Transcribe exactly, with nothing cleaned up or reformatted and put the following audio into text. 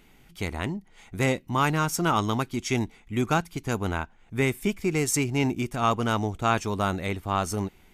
Kelen ve manasını anlamak için lügat kitabına ve fikr ile zihnin itabına muhtaç olan elfazın